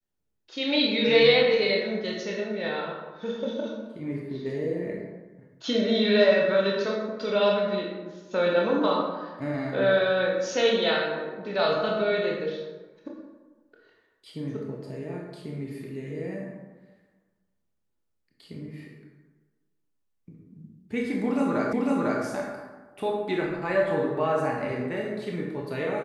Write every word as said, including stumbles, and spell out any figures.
Kimi yüreğe diyelim geçelim ya. Kimi fide. Kimi yüreğe böyle çok turabi bir söylem ama Ee, e, şey yani biraz da böyledir. kimi potaya, kimi fileye, kimi fi- Peki burada bırak, burada bıraksak. Top bir hayat olur bazen elde, kimi potaya,